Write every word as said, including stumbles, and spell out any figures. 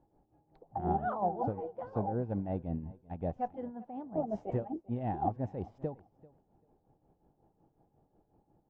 Um, oh, well, so, there you go. So there is a Megan, I guess. Kept it in the family. Still, in the family. Yeah, I was going to say still.